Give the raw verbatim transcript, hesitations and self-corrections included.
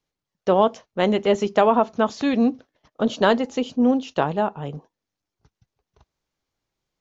Dort wendet er sich dauerhaft nach Süden und schneidet sich nun steiler ein.